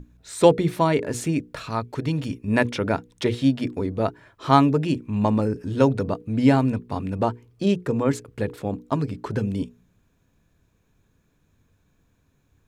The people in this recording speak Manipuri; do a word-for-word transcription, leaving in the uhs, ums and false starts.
ꯁꯣꯄꯤꯐꯥꯏ ꯑꯁꯤ ꯊꯥ ꯈꯨꯗꯤꯡꯒꯤ ꯅꯠꯇ꯭ꯔꯒ ꯆꯍꯤꯒꯤ ꯑꯣꯏꯕ ꯍꯥꯡꯕꯒꯤ ꯃꯃꯜ ꯂꯧꯗꯕ ꯃꯤꯌꯥꯝꯅ ꯄꯥꯝꯅꯕ ꯏ ꯀꯃꯔꯁ ꯄ꯭ꯂꯦꯠꯐꯣꯔꯝ ꯑꯃꯒꯤ ꯈꯨꯗꯝꯅꯤ꯫